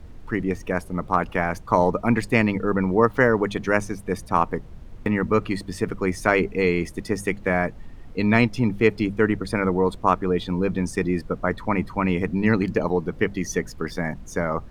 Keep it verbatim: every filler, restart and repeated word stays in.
previous guest on the podcast, called Understanding Urban Warfare, which addresses this topic. In your book, you specifically cite a statistic that in nineteen fifty, thirty percent of the world's population lived in cities, but by twenty twenty, it had nearly doubled to fifty-six percent. So